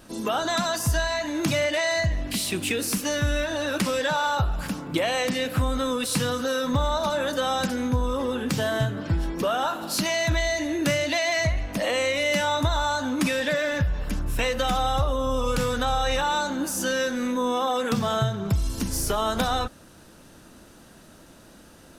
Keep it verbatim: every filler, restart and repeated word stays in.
Bana sen gene şu küslüğü bırak, gel konuşalım oradan buradan. Bahçemin deli ey aman gülüm, feda uğruna yansın bu orman sana.